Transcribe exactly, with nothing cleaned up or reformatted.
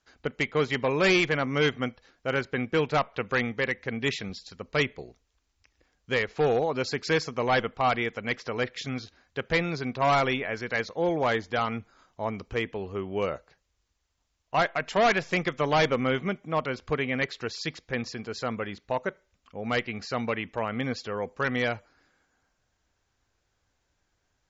but because you believe in a movement that has been built up to bring better conditions to the people. Therefore, the success of the Labor Party at the next elections depends entirely, as it has always done, on the people who work. I, I try to think of the Labor movement not as putting an extra sixpence into somebody's pocket or making somebody Prime Minister or Premier,